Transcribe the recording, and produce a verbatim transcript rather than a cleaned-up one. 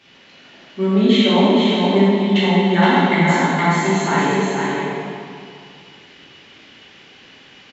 Runme Shaw, Lim Ee Chong Yat and Sarkasi Said.